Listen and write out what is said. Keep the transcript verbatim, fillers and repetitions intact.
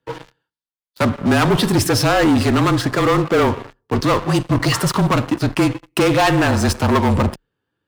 O sea, me da mucha tristeza y dije, no mames, qué cabrón, pero por otro lado, güey, ¿por qué estás compartiendo? ¿Qué, qué ganas de estarlo compartiendo?